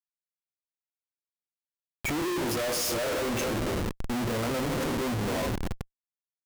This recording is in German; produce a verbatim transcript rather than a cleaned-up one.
Thüringen besaß zwei Eigenstände, die miteinander nicht verbunden waren.